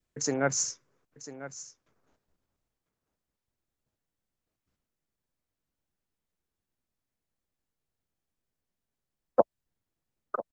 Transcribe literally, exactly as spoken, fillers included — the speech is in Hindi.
singers singers